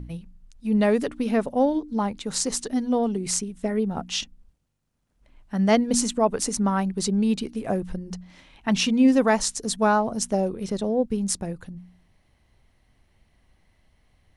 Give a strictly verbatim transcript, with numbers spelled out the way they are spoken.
You know that we have all liked your sister-in-law Lucy very much." And then Missus Roberts's mind was immediately opened, and she knew the rest as well as though it had all been spoken.